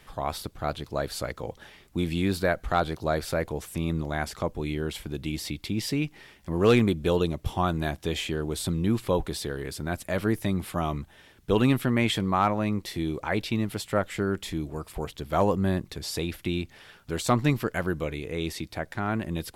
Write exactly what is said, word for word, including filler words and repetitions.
across the project lifecycle. We've used that project lifecycle theme the last couple of years for the D C T C, and we're really going to be building upon that this year with some new focus areas, and that's everything from building information modeling to I T and infrastructure to workforce development to safety. There's something for everybody at A A C TechCon, and it's